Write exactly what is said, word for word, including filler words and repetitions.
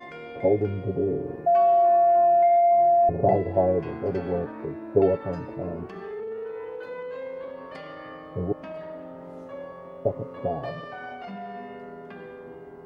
told him to do. Fight hard and go to work, to show up on time. The second job.